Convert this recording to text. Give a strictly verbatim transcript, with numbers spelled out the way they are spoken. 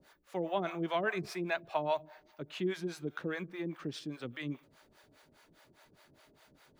For one, we've already seen that Paul accuses the Corinthian Christians of being